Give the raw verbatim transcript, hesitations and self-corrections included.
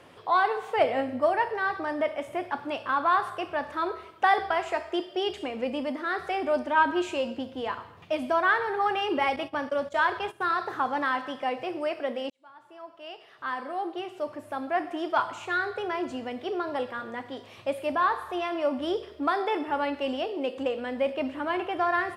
और फिर गोरखनाथ मंदिर स्थित अपने आवास के प्रथम तल पर शक्तिपीठ में विधि विधान से रुद्राभिषेक भी किया। इस दौरान उन्होंने वैदिक मंत्रोच्चार के साथ हवन आरती करते हुए प्रदेशवासियों के आरोग्य, सुख, समृद्धि व शांतिमय जीवन की मंगल कामना की। इसके बाद सीएम योगी मंदिर भ्रमण के लिए निकले। मंदिर के भ्रमण के दौरान